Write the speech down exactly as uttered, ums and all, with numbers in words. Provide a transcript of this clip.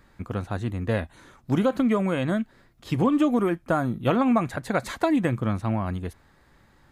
그런 사실인데 우리 같은 경우에는 기본적으로 일단 연락망 자체가 차단이 된 그런 상황 아니겠습니까?